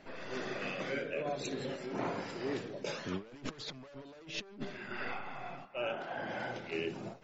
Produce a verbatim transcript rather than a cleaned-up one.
Ready for some revelation?